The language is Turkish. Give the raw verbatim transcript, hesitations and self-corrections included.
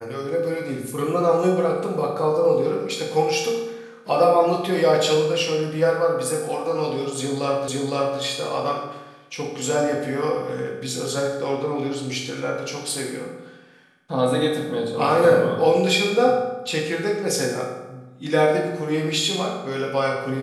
Hani öyle böyle değil. Fırından almayı bıraktım, bakkaldan alıyorum. İşte konuştuk. Adam anlatıyor ya, Çalı'da şöyle bir yer var. Biz hep oradan alıyoruz yıllardır. Yıllardır işte adam çok güzel yapıyor. Ee, biz özellikle oradan alıyoruz. Müşteriler de çok seviyor. Taze getirmeye çalışıyor. Aynen. Onun dışında çekirdek mesela. İleride bir kuru yemişçi var. Böyle bayağı kuru